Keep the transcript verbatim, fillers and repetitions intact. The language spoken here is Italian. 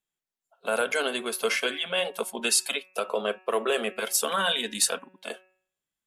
La ragione di questo scioglimento fu descritta come problemi personali e di salute.